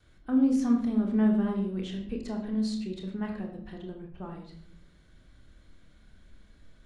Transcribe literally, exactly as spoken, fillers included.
"Only something of no value which I picked up in a street of Mecca," the peddler replied.